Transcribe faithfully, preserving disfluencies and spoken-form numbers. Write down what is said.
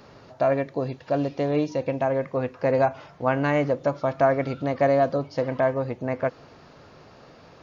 target को hit कर लेते हुए ही सेकंड टारगेट को हिट करेगा, वरना ये जब तक फर्स्ट टारगेट हिट नहीं करेगा तो सेकंड टारगेट को हिट नहीं कर